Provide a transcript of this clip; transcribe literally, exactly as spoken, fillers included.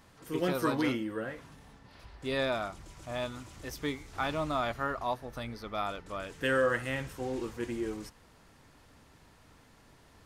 For the one for Wii, just, right? Yeah, and it's be I don't know. I've heard awful things about it, but there are a handful of videos